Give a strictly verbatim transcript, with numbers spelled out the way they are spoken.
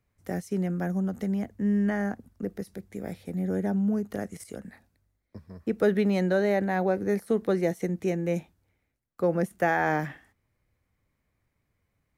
sin embargo, no tenía nada de perspectiva de género, era muy tradicional. Uh-huh. Y pues viniendo de Anáhuac del Sur, pues ya se entiende cómo está